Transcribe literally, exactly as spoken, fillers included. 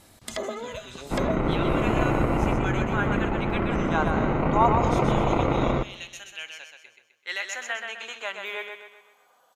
जा रहा है तो आप उस इलेक्शन लड़ सकते हैं। इलेक्शन लड़ने के लिए कैंडिडेट